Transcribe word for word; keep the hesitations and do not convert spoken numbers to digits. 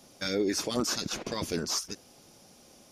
is one such province that